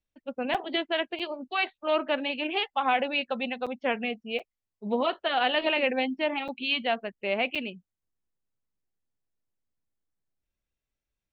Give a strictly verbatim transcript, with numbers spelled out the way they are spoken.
पसंद है। मुझे ऐसा लगता है कि उनको एक्सप्लोर करने के लिए पहाड़ भी कभी ना कभी चढ़ने चाहिए। बहुत अलग अलग एडवेंचर हैं वो किए जा सकते हैं, है कि नहीं।